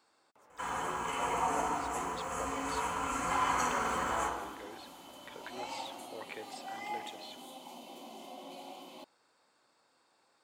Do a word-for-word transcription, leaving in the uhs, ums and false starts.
Coconuts, orchids and lotus.